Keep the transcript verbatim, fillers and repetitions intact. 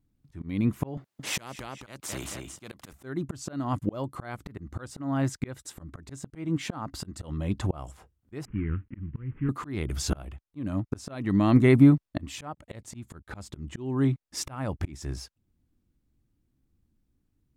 Too meaningful? Shop, Shop Etsy. Etsy. Get up to thirty percent off well-crafted and personalized gifts from participating shops until May twelfth. This year, embrace your creative side. You know, the side your mom gave you. And shop Etsy for custom jewelry, style pieces,